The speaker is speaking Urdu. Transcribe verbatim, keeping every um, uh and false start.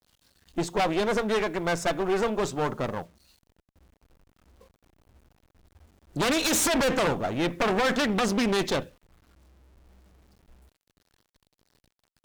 اس کو آپ یہ نہ سمجھے گا کہ میں سیکولرزم کو سپورٹ کر رہا ہوں، یعنی اس سے بہتر ہوگا. یہ پرورٹڈ مذہبی نیچر